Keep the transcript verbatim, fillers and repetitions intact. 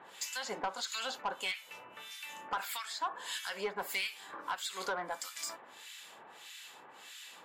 entre altres coses perquè per força havies de fer absolutament de tot.